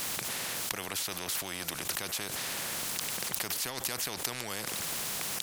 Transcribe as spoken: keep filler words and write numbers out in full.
превръщат в свои идоли. Така че като цяло тя целта му е